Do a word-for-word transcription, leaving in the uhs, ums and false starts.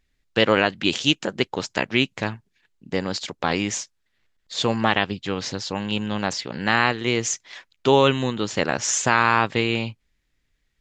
pero las viejitas de Costa Rica, de nuestro país, son maravillosas, son himnos nacionales, todo el mundo se las sabe.